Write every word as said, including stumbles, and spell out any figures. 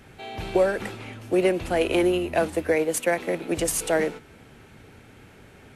work. We didn't play any of the greatest record. We just started